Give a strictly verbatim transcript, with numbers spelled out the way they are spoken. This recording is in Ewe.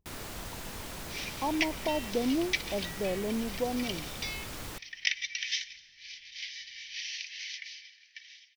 Amakpagbemu eve le nugbɔ nɛ.